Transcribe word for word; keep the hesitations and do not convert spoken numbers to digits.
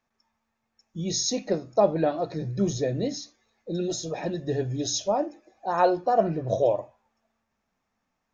Yessiked ṭṭabla akked dduzan-is, lmesbeḥ n ddheb yeṣfan, aɛalṭar n lebxur.